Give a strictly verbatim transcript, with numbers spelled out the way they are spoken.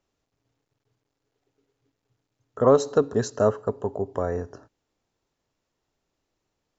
просто приставка покупает